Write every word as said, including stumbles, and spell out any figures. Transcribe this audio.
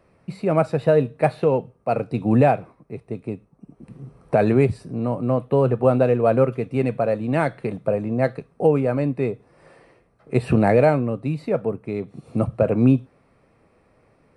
Y si más allá del caso particular, este, que tal vez no, no todos le puedan dar el valor que tiene para el I N A C, el, para el I N A C obviamente es una gran noticia porque nos permite